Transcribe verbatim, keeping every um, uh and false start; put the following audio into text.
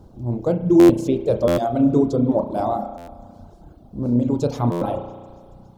ผมก็ดู Netflix แต่ตอนนี้มันดูจนหมดแล้วอ่ะมันไม่รู้จะทำอะไร